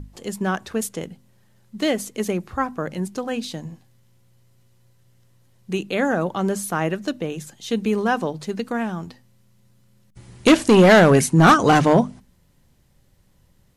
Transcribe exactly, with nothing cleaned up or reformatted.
is not twisted. This is a proper installation. The arrow on the side of the base should be level to the ground. If the arrow is not level,